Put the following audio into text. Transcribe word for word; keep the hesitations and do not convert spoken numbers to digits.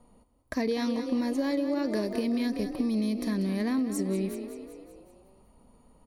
Kalyango ku mazaalibwa ge ag'emyaka ekkumi n'etaano yalambuzibwa ebifo